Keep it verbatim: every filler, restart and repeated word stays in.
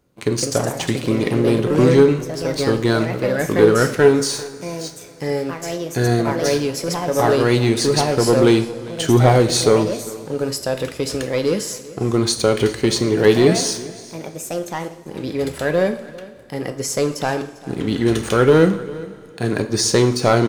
You can start tweaking ambient occlusion. So again, we'll get a reference. And, and our radius is probably, our radius too, is high, probably so too high, so I'm going to start decreasing the radius. I'm going to start decreasing the radius. And at the same time, maybe even further. And at the same time, maybe even further. And at the same time,